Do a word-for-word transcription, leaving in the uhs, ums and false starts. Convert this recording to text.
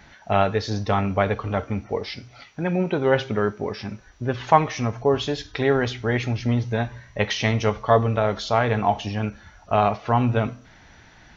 Uh, this is done by the conducting portion. And then moving to the respiratory portion. The function, of course, is clear respiration, which means the exchange of carbon dioxide and oxygen uh, from the